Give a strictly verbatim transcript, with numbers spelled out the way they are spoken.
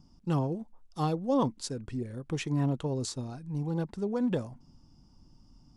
"No, I won't," said Pierre, pushing Anatole aside, and he went up to the window.